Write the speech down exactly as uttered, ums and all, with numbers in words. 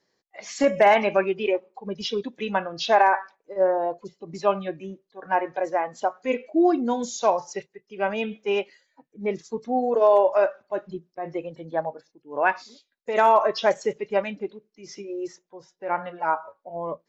Sebbene, voglio dire, come dicevi tu prima, non c'era eh, questo bisogno di tornare in presenza, per cui non so se effettivamente nel futuro, eh, poi dipende che intendiamo per futuro, eh, però eh, cioè, se effettivamente tutti si sposteranno in là o